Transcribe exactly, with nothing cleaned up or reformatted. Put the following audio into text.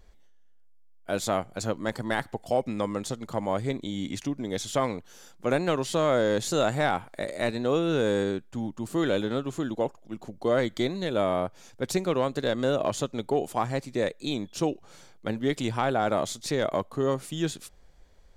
Altså, altså man kan mærke på kroppen, når man sådan kommer hen i, i slutningen af sæsonen. Hvordan, når du så øh, sidder her, er, er det noget, øh, du, du føler, eller noget, du føler, du godt vil kunne gøre igen? Eller hvad tænker du om det der med at sådan gå fra at have de der en to, man virkelig highlighter, og så til at køre fire,